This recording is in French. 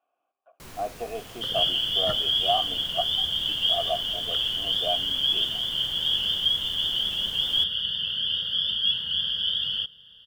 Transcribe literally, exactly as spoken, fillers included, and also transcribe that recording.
Intéressé par l'histoire des armes, il participe à la fondation d'un musée.